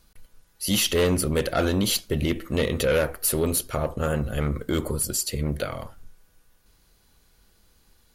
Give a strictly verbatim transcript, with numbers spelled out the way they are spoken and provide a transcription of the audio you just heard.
Sie stellen somit alle nicht belebten Interaktionspartner in einem Ökosystem dar.